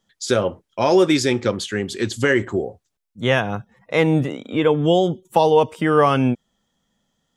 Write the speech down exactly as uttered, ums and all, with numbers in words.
So all of these income streams, it's very cool. Yeah. And, you know, we'll follow up here on